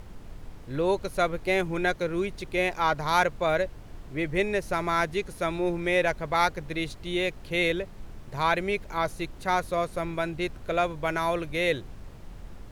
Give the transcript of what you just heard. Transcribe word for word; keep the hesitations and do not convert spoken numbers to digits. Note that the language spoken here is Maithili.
लोकसभकेँ हुनक रुचिकेँ आधार पर विभिन्न सामाजिक समूहमे रखबाक दृष्टिए खेल, धार्मिक आ शिक्षा सँ सम्बन्धित क्लब बनाओल गेल।